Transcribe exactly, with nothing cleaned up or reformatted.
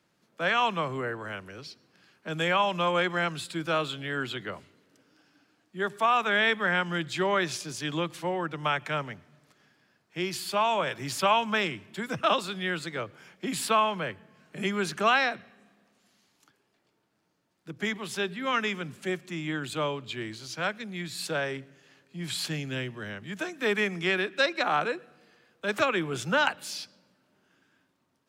They all know who Abraham is, and they all know Abraham is two thousand years ago. Your father Abraham rejoiced as he looked forward to my coming. He saw it. He saw me two thousand years ago. He saw me, and he was glad. The people said, you aren't even fifty years old, Jesus. How can you say you've seen Abraham? You think they didn't get it? They got it. They thought he was nuts.